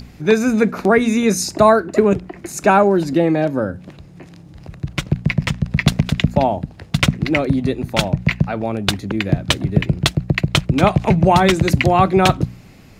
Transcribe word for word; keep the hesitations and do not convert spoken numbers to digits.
This is the craziest start to a Skywars game ever. Fall. No, you didn't fall. I wanted you to do that, but you didn't. No, why is this block not...